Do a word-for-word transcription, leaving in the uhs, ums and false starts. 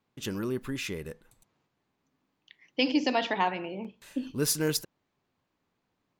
and really appreciate it. Thank you so much for having me. Listeners,